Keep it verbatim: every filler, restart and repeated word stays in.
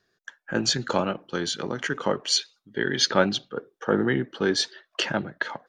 Henson Conant plays electric harps of various kinds but primarily plays Kamak harp.